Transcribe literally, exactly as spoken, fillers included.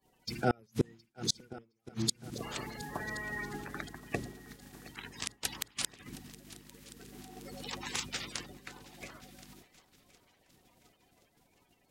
as they as they